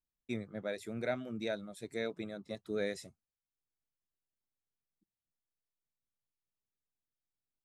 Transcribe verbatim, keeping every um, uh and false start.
Y me pareció un gran mundial. No sé qué opinión tienes tú de ese.